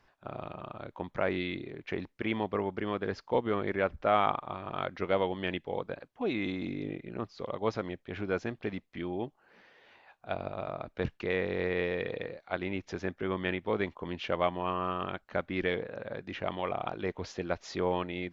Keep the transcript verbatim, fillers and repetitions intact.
Uh, comprai, cioè il primo, proprio primo telescopio in realtà uh, giocavo con mia nipote. Poi non so, la cosa mi è piaciuta sempre di più uh, perché all'inizio sempre con mia nipote incominciavamo a capire eh, diciamo la- le costellazioni,